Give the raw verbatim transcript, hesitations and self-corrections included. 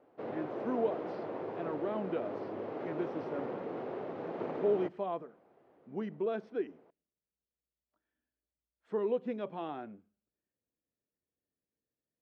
and through us and around us in this assembly. Holy Father, we bless Thee for looking upon